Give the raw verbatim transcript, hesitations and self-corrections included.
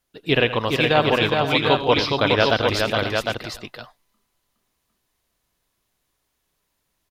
y reconocida por el público por su calidad artística.